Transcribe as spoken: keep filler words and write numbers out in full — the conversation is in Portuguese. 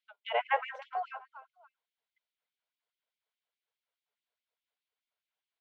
Era gravado